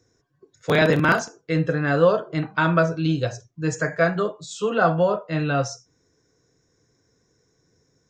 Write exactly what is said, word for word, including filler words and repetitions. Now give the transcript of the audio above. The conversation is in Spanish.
Fue además entrenador en ambas ligas, destacando su labor en los